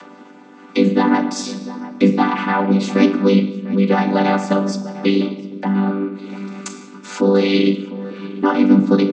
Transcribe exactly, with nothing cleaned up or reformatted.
Is that, is that how we shrink? We, we don't let ourselves be um, fully, not even fully